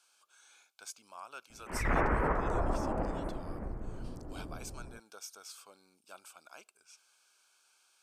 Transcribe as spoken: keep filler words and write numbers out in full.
dass die Maler dieser Zeit ihre Bilder nicht signiert haben. Woher weiß man denn, dass das von Jan van Eyck ist?